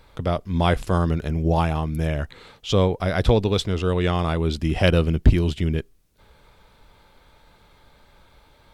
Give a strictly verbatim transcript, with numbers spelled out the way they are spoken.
about my firm and, and why I'm there. So I, I told the listeners early on I was the head of an appeals unit